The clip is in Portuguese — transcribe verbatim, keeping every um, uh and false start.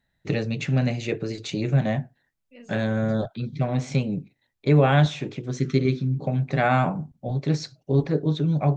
transmite uma energia positiva, né? Exato. Ah, então, assim, eu acho que você teria que encontrar outras, outras,